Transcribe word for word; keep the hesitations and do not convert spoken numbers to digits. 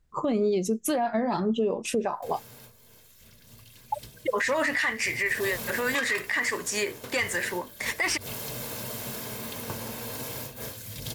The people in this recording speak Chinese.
困意，就自然而然就有睡着了。有时候是看纸质书，有时候就是看手机电子书，但是